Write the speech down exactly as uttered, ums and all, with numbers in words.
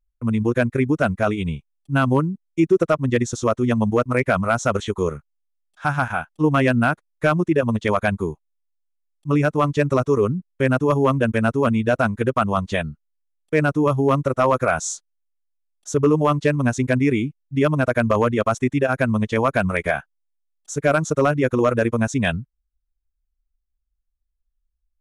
menimbulkan keributan kali ini. Namun, itu tetap menjadi sesuatu yang membuat mereka merasa bersyukur. Hahaha, lumayan nak, kamu tidak mengecewakanku. Melihat Wang Chen telah turun, Penatua Huang dan Penatua Ni datang ke depan Wang Chen. Penatua Huang tertawa keras. Sebelum Wang Chen mengasingkan diri, dia mengatakan bahwa dia pasti tidak akan mengecewakan mereka. Sekarang setelah dia keluar dari pengasingan,